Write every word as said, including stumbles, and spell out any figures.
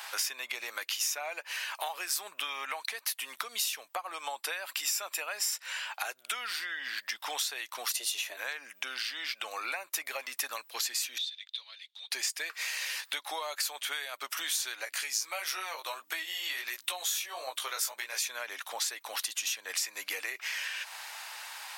sénégalais Macky Sall en raison de l'enquête d'une commission parlementaire qui s'intéresse à deux juges du Conseil constitutionnel, deux juges dont l'intégralité dans le processus électoral est contestée, de quoi accentuer un peu plus la crise majeure dans le pays et les tensions entre l'Assemblée nationale et le Conseil constitutionnel sénégalais.